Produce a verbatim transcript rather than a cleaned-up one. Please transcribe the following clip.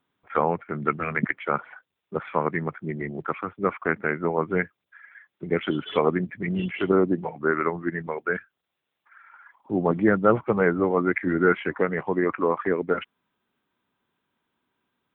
הצעות ומדבר נגד ש"ס, לספרדים התמימים. הוא תפס דווקא את האזור הזה, בגלל שזה ספרדים תמימים שלא יודעים הרבה ולא מבינים הרבה. הוא מגיע דווקא לאזור הזה כי הוא יודע שכאן יכול להיות לו הכי הרבה